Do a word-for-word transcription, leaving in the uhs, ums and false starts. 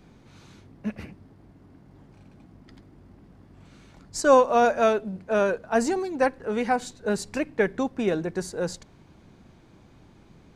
So, uh, uh, uh, assuming that we have st uh, strict uh, two P L, that is uh, st